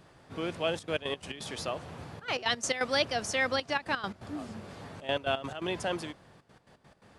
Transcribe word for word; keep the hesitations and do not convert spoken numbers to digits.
Booth, why don't you go ahead and introduce yourself? Hi, I'm Sarah Blake of Sarah Blake dot com. And um, how many times have you